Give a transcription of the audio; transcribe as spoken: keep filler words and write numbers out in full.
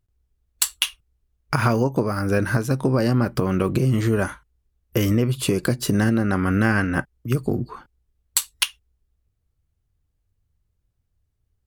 ahabw'okubanza nihaza kubayo amatondo g'enjura eine ebicweka kinaana na munaana by'okugwa.